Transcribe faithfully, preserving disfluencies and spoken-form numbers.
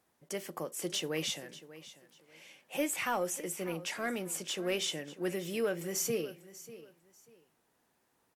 difficult situation. His house is in a charming situation with a view of the sea.